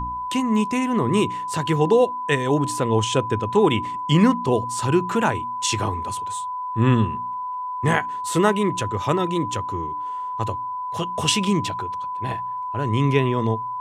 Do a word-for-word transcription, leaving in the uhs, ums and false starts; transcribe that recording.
見似ているのに、先ほど、えー、大渕さんがおっしゃってた通り犬と猿くらい違うんだそうです。うんね、砂巾着、花巾着、あとこ腰巾着とかってね、あれは人間用の